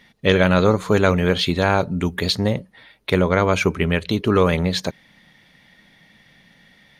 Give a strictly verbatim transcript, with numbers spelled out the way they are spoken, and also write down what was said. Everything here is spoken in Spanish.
El ganador fue la Universidad Duquesne, que lograba su primer título en esta categoría.